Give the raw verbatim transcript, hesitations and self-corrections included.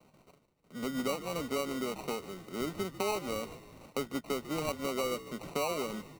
but you don't want to go into a courtroom. The reason for this is because you have nowhere else to show them